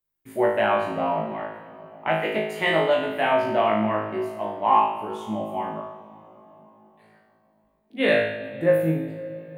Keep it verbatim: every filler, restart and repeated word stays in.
four thousand dollar mark. I think a ten thousand, eleven thousand dollar mark is a lot for a small farmer. Yeah, definitely